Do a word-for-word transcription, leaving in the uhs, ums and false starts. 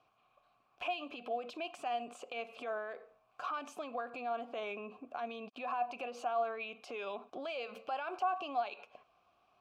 paying people, which makes sense if you're constantly working on a thing. I mean, you have to get a salary to live, but I'm talking like